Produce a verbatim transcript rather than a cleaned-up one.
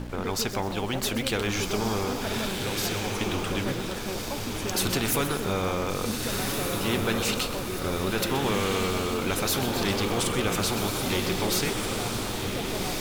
euh, lancé par Andy Robbins, celui qui avait justement euh, lancé Android au tout début. Ce téléphone, euh, il est magnifique. Euh, honnêtement, euh, la façon dont il a été construit, la façon dont il a été pensé,